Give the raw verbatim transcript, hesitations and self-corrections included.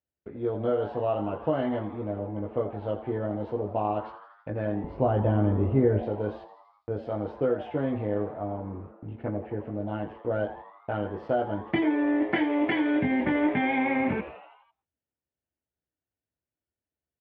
You'll notice a lot of my playing, I'm, you know, I'm going to focus up here on this little box and then slide down into here. So this, this on this third string here, um, you come up here from the ninth fret down to the seventh.